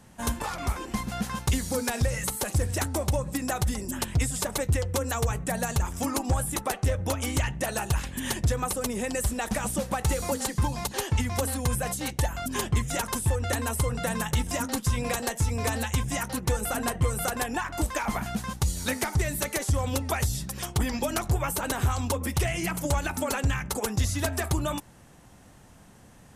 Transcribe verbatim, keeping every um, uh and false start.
Ibona lesa chefya kobo vina vina Isu shafete bona wadalala Fulu monsi patebo iya dalala Jemasoni Hennessy na kaso patebo chipu Ivo siuza chita Ifya kusondana sondana Ifya kuchingana chingana Ifya kudonzana donzana na kukava Leka piense kesho mubashi Wimbono kubasana hambo Bike ya fuwala fola nako Njishile vya kuno